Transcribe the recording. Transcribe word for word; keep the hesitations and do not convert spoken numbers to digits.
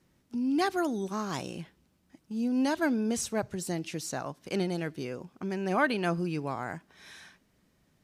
never lie. You never misrepresent yourself in an interview. I mean, they already know who you are.